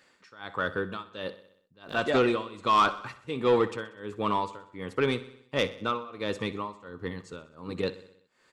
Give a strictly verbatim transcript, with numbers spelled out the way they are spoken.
track record. Not that, that that's yeah. really all he's got. I think over Turner is one All-Star appearance. But I mean, hey, not a lot of guys make an All-Star appearance. Uh, only get